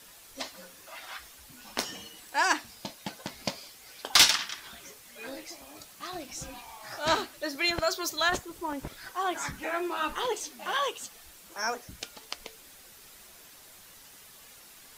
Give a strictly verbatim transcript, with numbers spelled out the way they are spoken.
Ah! Alex, Alex. Oh, this video's not supposed to last this long. Alex, get him up. Alex, Alex, Alex.